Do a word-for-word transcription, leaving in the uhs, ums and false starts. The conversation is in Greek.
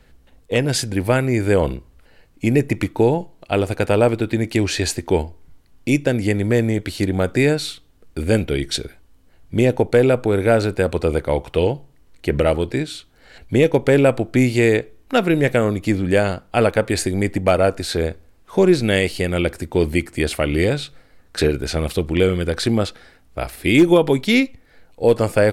Ένα συντριβάνι ιδεών. Είναι τυπικό, αλλά θα καταλάβετε ότι είναι και ουσιαστικό. Ήταν γεννημένη επιχειρηματίας, δεν το ήξερε. Μία κοπέλα που εργάζεται από τα δεκαοκτώ και μπράβο της. Μία κοπέλα που πήγε να βρει μια κανονική δουλειά, αλλά κάποια στιγμή την παράτησε χωρίς να έχει εναλλακτικό δίκτυο ασφαλείας. Ξέρετε, σαν αυτό που λέμε μεταξύ μας, θα φύγω από εκεί όταν θα